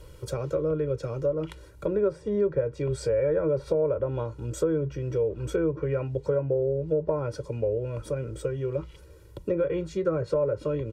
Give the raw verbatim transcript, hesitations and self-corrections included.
查得啦，呢、這個查得啦。咁呢個 seal 其實照寫，因為個 solid 啊嘛，唔需要轉做，唔需要佢有冇佢有冇 mobile 其實佢冇啊嘛，所以唔需要啦。呢、這個 A G 都係 solid，所以。